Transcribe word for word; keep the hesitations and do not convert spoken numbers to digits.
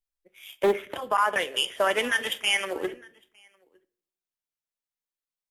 It was still bothering me, so I didn't understand what was